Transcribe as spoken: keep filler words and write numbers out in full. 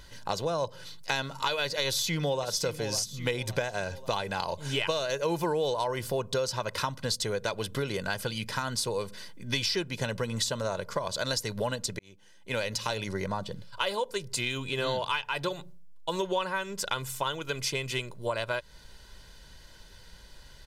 as well. Um, I, I assume all that assume stuff all is that, made better by now. Yeah. But overall, R E four does have a campness to it that was brilliant. I feel like you can sort of, they should be kind of bringing some of that across, unless they want it to be, you know, entirely reimagined. I hope they do. You know, mm. I, I don't, on the one hand, I'm fine with them changing whatever.